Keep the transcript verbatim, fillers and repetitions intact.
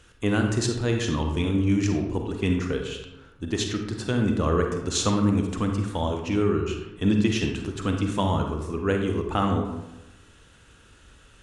In anticipation of the unusual public interest, the District Attorney directed the summoning of twenty-five jurors, in addition to the twenty-five of the regular panel.